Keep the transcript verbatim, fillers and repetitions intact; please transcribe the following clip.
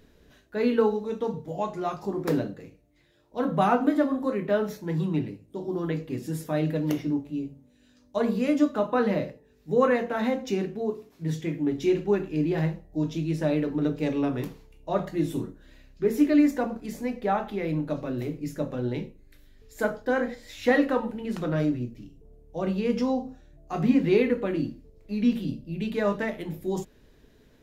कई लोगों के तो बहुत लाखों रुपए लग गए और बाद में जब उनको रिटर्न्स नहीं मिले तो उन्होंने केसेस फाइल करने शुरू किए। और ये जो कपल है वो रहता है चेरपू डिस्ट्रिक्ट में। चेरपू एक एरिया है कोची की साइड, मतलब केरला में, और थ्रिसूर। बेसिकली इस इसने क्या किया, इन कपल ने इस कपल ने सत्तर शेल कंपनीज बनाई हुई थी। और ये जो अभी रेड पड़ी ईडी की, ईडी क्या होता है, एनफोर्स